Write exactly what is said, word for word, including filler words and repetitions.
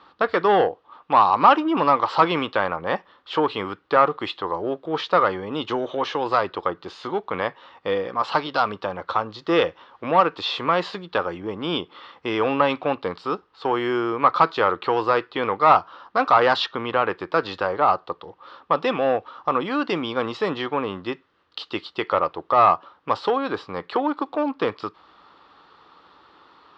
だけど、まああまりにもなんか詐欺みたいなね、商品売って歩く人が横行したがゆえに、情報商材とか言ってすごくね、えー、まあ詐欺だみたいな感じで思われてしまいすぎたがゆえに、えー、オンラインコンテンツ、そういうまあ価値ある教材っていうのがなんか怪しく見られてた時代があったと。まあ、でもあのユーデミーがにせんじゅうごねんに出てきてきてからとか、まあ、そういうですね教育コンテンツ